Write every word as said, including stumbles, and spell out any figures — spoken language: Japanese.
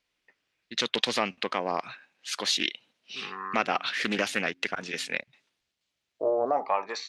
ちょっと登山とかは少しまだ踏み出せないって感じですね。おなんかあれです